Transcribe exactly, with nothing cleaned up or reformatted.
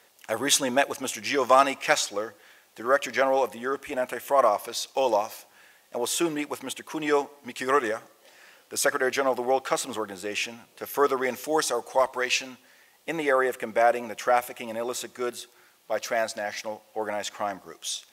I recently met with Mister Giovanni Kessler, the Director General of the European Anti-Fraud Office, OLAF, and will soon meet with Mister Cuneo Michiruria, the Secretary General of the World Customs Organization, to further reinforce our cooperation in the area of combating the trafficking in illicit goods by transnational organized crime groups.